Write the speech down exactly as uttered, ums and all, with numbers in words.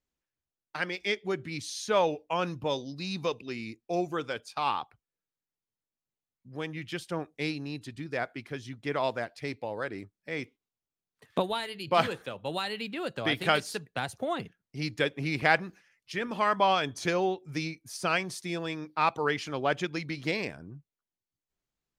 I mean, it would be so unbelievably over the top when you just don't a need to do that because you get all that tape already. Hey, but why did he but, do it though? But why did he do it though? Because I think it's the best point. He did. He hadn't. Jim Harbaugh, until the sign stealing operation allegedly began,